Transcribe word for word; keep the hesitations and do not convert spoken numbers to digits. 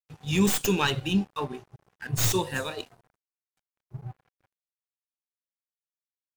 used to my being away, and so have I.